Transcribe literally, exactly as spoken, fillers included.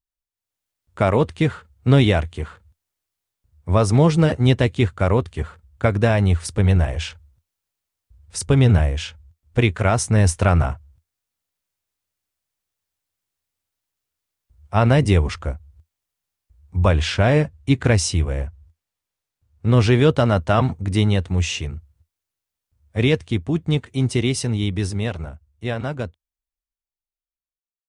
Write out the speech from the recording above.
Коротких, но ярких. Возможно, не таких коротких, когда о них вспоминаешь. Вспоминаешь. Прекрасная страна. Она девушка. Большая и красивая. Но живет она там, где нет мужчин. Редкий путник интересен ей безмерно, и она готова.